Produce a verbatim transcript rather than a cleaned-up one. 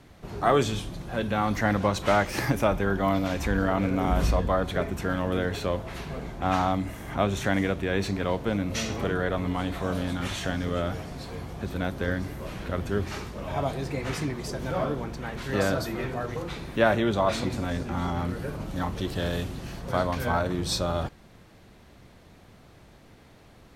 I was just head down trying to bust back. I thought they were going, and then I turned around and uh, I saw Barb's got the turn over there. So um, I was just trying to get up the ice and get open, and put it right on the money for me. And I was just trying to uh, hit the net there and got it through. How about his game? He seemed to be setting up everyone tonight. Yeah, yeah, he was awesome tonight. Um, you know, P K, five on five. He was. Uh,